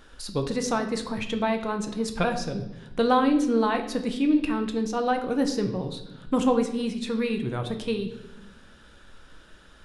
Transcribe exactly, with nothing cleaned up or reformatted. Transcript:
Possible to decide this question by a glance at his person. The lines and lights of the human countenance are like other symbols, not always easy to read without a key.